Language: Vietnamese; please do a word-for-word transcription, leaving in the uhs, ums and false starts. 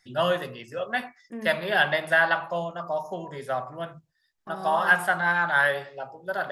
ngơi để nghỉ dưỡng đấy. Ừ. Thì em nghĩ là nên ra Lăng Cô, nó có khu resort luôn, nó oh. có Asana này là cũng rất là đẹp.